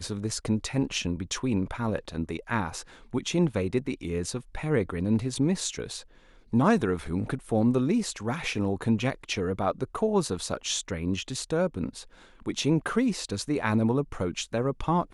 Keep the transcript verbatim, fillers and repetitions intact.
of this contention between Pallet and the ass, which invaded the ears of Peregrine and his mistress, neither of whom could form the least rational conjecture about the cause of such strange disturbance, which increased as the animal approached their apartment.